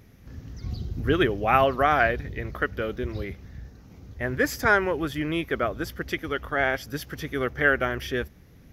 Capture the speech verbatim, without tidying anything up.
Really a wild ride in crypto, didn't we? And this time what was unique about this particular crash, this particular paradigm shift,